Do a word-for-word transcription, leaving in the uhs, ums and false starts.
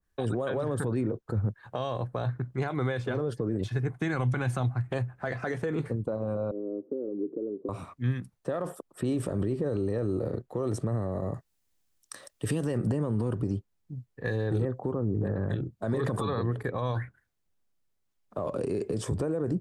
و- وانا مش فاضي لك. اه ف يا عم ماشي يا وانا عم. مش فاضي لك. مش هتبتني، ربنا يسامحك. حاجه حاجه تاني. انت فعلا بتتكلم صح. امم. تعرف في في امريكا اللي هي الكرة اللي اسمها، اللي فيها دايما, دايما ضرب دي، اللي هي ال- الكرة ال- كرة الامريكان القدم فوتبول. الامريكيه اه. اه، شفتها اللعبة دي؟